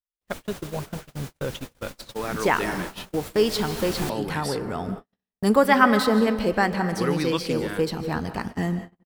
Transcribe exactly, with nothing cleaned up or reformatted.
讲我非常非常以他为荣，能够在他们身边陪伴他们经历这些，我非常非常的感恩。